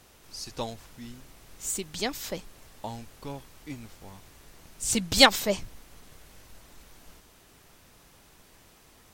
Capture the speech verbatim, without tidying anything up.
C'est enfoui. C'est bien fait. Encore une fois. C'est bien fait.